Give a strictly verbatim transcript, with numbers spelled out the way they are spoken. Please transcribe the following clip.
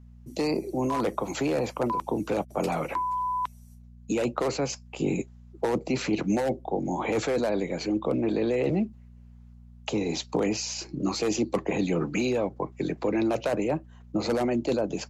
uno le confía es cuando cumple la palabra. Y hay cosas que Oti firmó como jefe de la delegación con el E L N, que después, no sé si porque se le olvida o porque le ponen la tarea, no solamente las, des-